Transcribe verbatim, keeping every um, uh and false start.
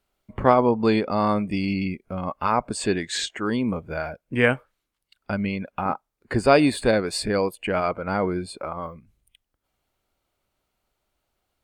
probably on the uh, opposite extreme of that. Yeah. I mean, because I, I used to have a sales job, and I was um,